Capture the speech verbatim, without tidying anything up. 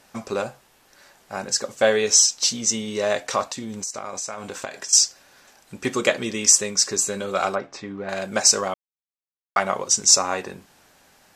sampler, and it's got various cheesy uh, cartoon style sound effects. And people get me these things because they know that I like to uh, mess around, find out what's inside, and